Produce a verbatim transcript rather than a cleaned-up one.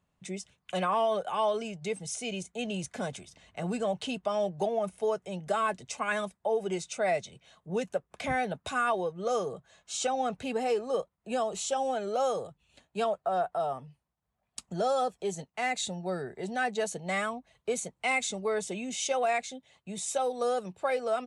and all, all these different cities in these countries. And we're going to keep on going forth in God to triumph over this tragedy with the carrying the power of love, showing people, hey, look, you know, showing love, you know, uh, um, love is an action word. It's not just a noun. It's an action word. So you show action, you sow love and pray love.